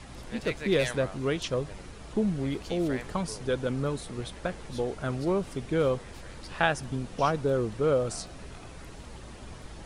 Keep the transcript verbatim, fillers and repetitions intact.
It appears that Rachel, whom we all consider the most respectable and worthy girl, has been quite the reverse.